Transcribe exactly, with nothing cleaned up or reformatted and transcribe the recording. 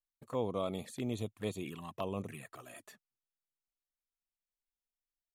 kouraani siniset vesi-ilmapallon riekaleet.